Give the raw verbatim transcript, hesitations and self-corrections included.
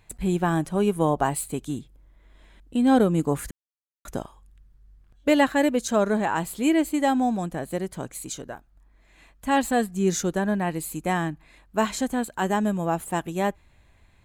پیوندهای وابستگی. اینا رو میگفت. بالاخره به چهارراه اصلی رسیدم و منتظر تاکسی شدم. ترس از دیر شدن و نرسیدن، وحشت از عدم موفقیت